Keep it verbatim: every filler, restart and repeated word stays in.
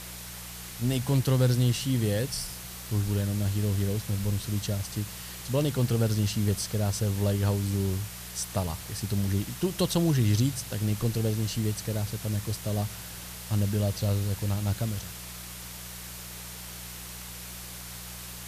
nejkontroverznější věc, to už bude jenom na Hero Hero, jsme v bonusové části, co byla nejkontroverznější věc, která se v Lighthouse stala, jestli to může, to, to co můžeš říct, tak nejkontroverznější věc, která se tam jako stala a nebyla třeba jako na, na kameře.